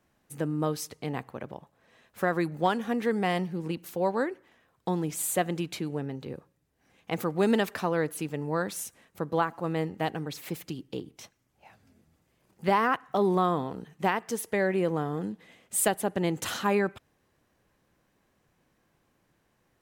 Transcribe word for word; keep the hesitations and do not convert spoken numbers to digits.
the most inequitable. For every one hundred men who leap forward, only seventy-two women do. And for women of color, it's even worse. For Black women, that number's fifty-eight. Yeah. That alone, that disparity alone, sets up an entire